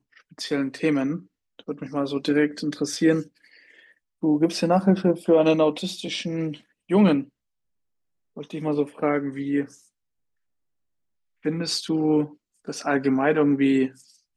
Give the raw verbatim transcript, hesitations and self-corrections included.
speziellen Themen. Das würde mich mal so direkt interessieren. Du gibst hier Nachhilfe für einen autistischen Jungen. Wollte ich mal so fragen, wie findest du das allgemein irgendwie